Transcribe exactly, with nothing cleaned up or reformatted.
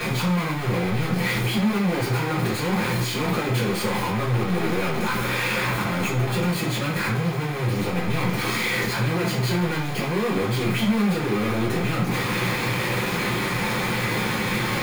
천만 원이 넘으면 피비엔에서 탈락돼서 지역가입자로서 건강보험료를 내야 합니다. 아, 좀 복잡할 수 있지만 다른 부분을 드리자면요. 자녀가 직장을 다닐 경우 여기에 피비엔제로 올라가게 되면